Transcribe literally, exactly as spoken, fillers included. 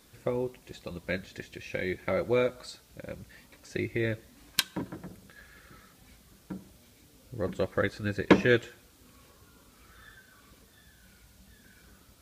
fold just on the bench, just to show you how it works. Um, you can see here the rod's operating as it should.